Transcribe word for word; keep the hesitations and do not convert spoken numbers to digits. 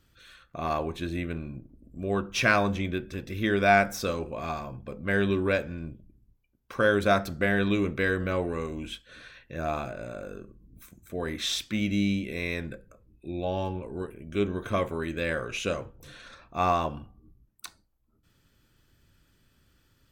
uh, which is even more challenging to, to, to hear that. So, um, but Mary Lou Retton, prayers out to Mary Lou and Barry Melrose uh, for a speedy and long, re- good recovery there. So, um,